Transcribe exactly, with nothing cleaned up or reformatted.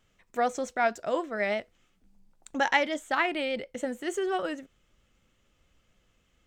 Brussels sprouts over it. But I decided, since this is what was